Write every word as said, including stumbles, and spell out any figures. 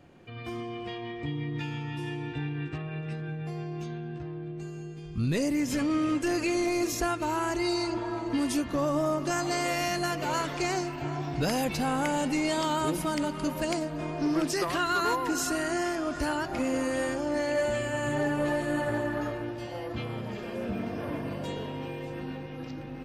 मेरी जिंदगी सवारी मुझको गले लगा के बैठा दिया फलक पे, मुझे खाक से उठा के।